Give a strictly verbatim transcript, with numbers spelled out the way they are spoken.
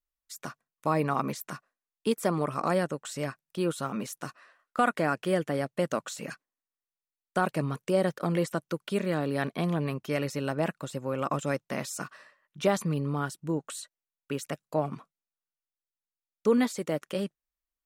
vainoamista, itsemurha-ajatuksia, kiusaamista, karkeaa kieltä ja petoksia. Tarkemmat tiedot on listattu kirjailijan englanninkielisillä verkkosivuilla osoitteessa jasmine maas books piste com. Tunnesiteet kehittyvät